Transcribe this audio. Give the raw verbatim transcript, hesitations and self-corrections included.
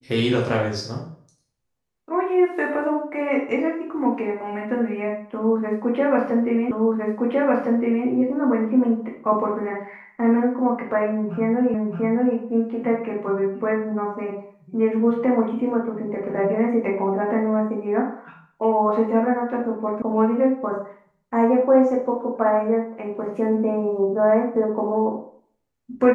e ir otra vez, ¿no? Oye, pero perdón, que es así como que momentos de día tú se escucha bastante bien, tú se escucha bastante bien y es una buenísima int- oportunidad, al menos como que para iniciando y iniciando y quién quita que pues después, no sé, les guste muchísimo tus interpretaciones y te contratan más seguido o se te abran otras oportunidades. Como dices, pues allá puede ser poco para ellos en cuestión de dólares, pero como